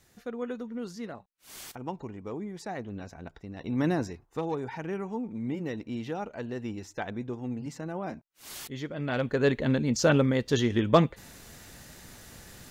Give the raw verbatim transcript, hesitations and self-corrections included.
فالولد ابن الزنا. البنك الربوي يساعد الناس على اقتناء المنازل، فهو يحررهم من الإيجار الذي يستعبدهم لسنوات. يجب أن نعلم كذلك أن الإنسان لما يتجه للبنك